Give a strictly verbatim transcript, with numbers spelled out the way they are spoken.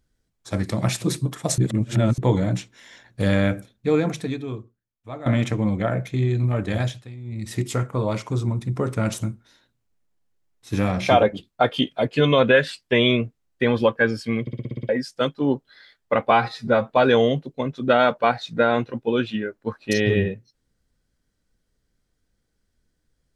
sabe? Então, acho tudo muito facilita, muito empolgante. É, eu lembro de ter lido vagamente em algum lugar que no Nordeste tem sítios arqueológicos muito importantes, né? Você já Cara, chegou? aqui, aqui, aqui no Nordeste tem, tem uns locais assim muito legais, tanto para a parte da paleonto quanto da parte da antropologia, Sim. porque